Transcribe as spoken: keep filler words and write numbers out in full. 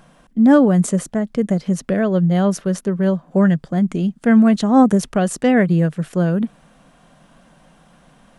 No one suspected that his barrel of nails was the real horn of plenty, from which all this prosperity overflowed.